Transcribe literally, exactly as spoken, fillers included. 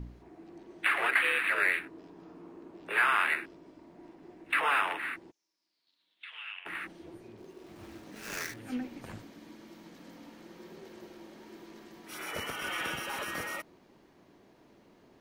twenty-three, nine, twelve, twelve.